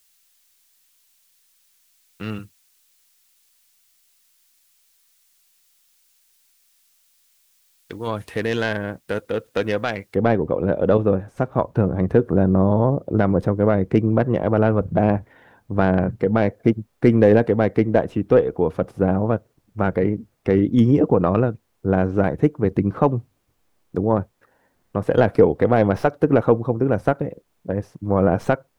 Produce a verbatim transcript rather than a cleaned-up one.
Ừm. Đúng rồi, thế nên là tớ tớ tớ nhớ bài cái bài của cậu là ở đâu rồi? Sắc họ thường hành thức là nó nằm ở trong cái bài kinh Bát Nhã Ba La Mật Đa, và cái bài kinh kinh đấy là cái bài kinh đại trí tuệ của Phật giáo, và và cái cái ý nghĩa của nó là là giải thích về tính không, đúng rồi. Nó sẽ là kiểu cái bài mà sắc tức là không, không tức là sắc ấy. Đấy, mà là sắc